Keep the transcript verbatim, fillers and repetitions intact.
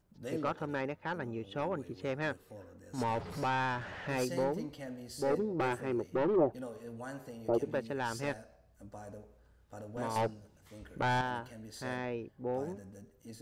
Thì có hôm nay nó khá là nhiều số anh chị xem ha. một ba hai bốn, bốn ba hai một bốn luôn. Rồi chúng ta sẽ làm ha. một ba hai bốn